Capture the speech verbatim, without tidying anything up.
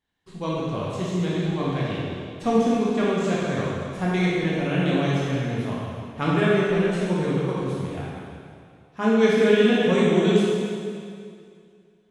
후반부터 칠십 년대 후반까지 청춘 극장을 시작하여 삼백여 편에 달하는 영화에 출연하면서 당대한 편을 최고 배우로 꼽혔습니다. 한국에서 열리는 거의 모든